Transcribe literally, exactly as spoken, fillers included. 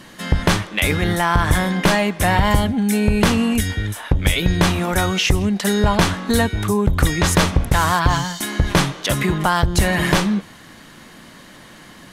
ในเวลาห่างไกลแบบนี้ไม่มีเราชวนทะเลาะและพูดคุยสบตาจะผิวปากเธอหัน